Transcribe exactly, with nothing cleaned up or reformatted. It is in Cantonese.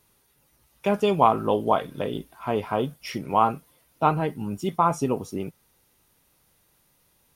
家姐話路維里係喺荃灣，但係唔知巴士路線